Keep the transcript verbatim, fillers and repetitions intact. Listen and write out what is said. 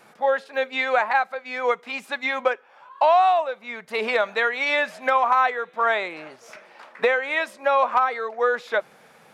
portion of you, a half of you, a piece of you, but all of you to Him. There is no higher praise. There is no higher worship.